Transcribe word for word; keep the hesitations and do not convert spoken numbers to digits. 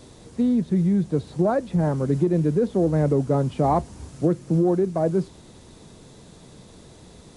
Thieves who used a sledgehammer to get into this Orlando gun shop were thwarted by this